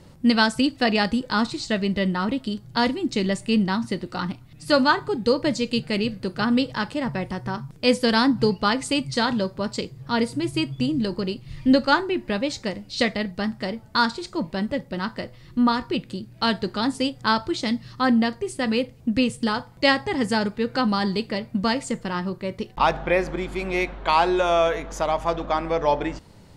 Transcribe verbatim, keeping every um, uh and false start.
निवासी फरियादी आशीष रविंद्र नावरे की अरविंद ज्वेलर्स के नाम से दुकान है। सोमवार को दो बजे के करीब दुकान में अकेला बैठा था। इस दौरान दो बाइक से चार लोग पहुंचे और इसमें से तीन लोगों ने दुकान में प्रवेश कर शटर बंद कर आशीष को बंधक बनाकर मारपीट की और दुकान से आभूषण और नकदी समेत बीस लाख तिहत्तर हजार रूपयों का माल लेकर बाइक से फरार हो गए थे। आज प्रेस ब्रीफिंग एक काल एक सराफा दुकानवर रॉबरी